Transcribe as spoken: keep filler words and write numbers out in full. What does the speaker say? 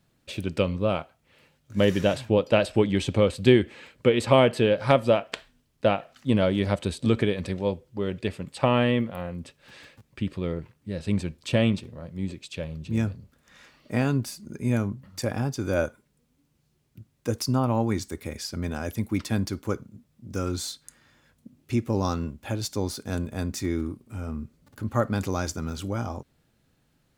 should have done that. Maybe that's what that's what you're supposed to do. But it's hard to have that that you know you have to look at it and think, well, we're at a different time and people are yeah things are changing, right? Music's changing. Yeah, and you know to add to that, that's not always the case. I mean, I think we tend to put those people on pedestals and and to um, compartmentalize them as well.